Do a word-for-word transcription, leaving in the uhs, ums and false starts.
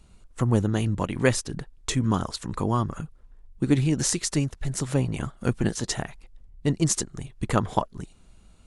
From where the main body rested, two miles from Coamo, we could hear the sixteenth Pennsylvania open its attack, and instantly become hotly.